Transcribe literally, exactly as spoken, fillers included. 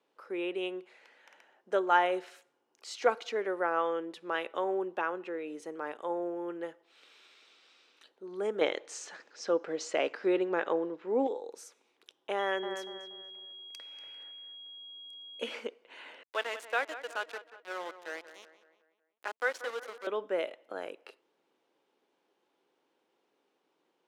creating the life structured around my own boundaries and my own limits, so per se, creating my own rules. And when I started this entrepreneurial journey, at first it was a little bit like